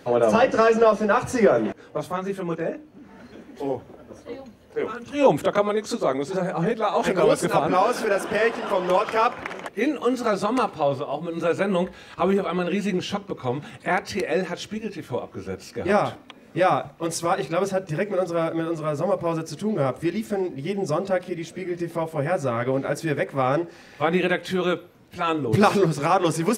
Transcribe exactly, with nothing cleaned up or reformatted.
Zeitreisende aus den achtzigern. Was fahren Sie für ein Modell? Oh, das Triumph. Triumph. Ein Triumph, da kann man nichts zu sagen. Das ist Hitler auch schon groß gefahren. Applaus für das Pärchen vom Nordkap. In unserer Sommerpause, auch mit unserer Sendung, habe ich auf einmal einen riesigen Schock bekommen. R T L hat Spiegel T V abgesetzt gehabt. Ja. Ja, und zwar, ich glaube, es hat direkt mit unserer, mit unserer Sommerpause zu tun gehabt. Wir liefern jeden Sonntag hier die Spiegel T V Vorhersage und als wir weg waren... Waren die Redakteure planlos? Planlos, ratlos. Sie wussten